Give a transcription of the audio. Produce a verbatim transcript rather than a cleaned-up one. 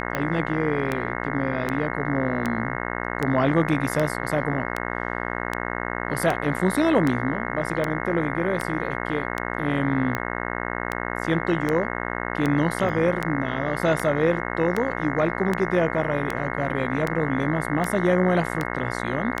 hay una que, que me daría como, como algo que quizás, o sea, como, o sea, en función de lo mismo, básicamente lo que quiero decir es que eh, siento yo que no saber nada, o sea, saber todo, igual como que te acarre, acarrearía problemas, más allá como de la frustración,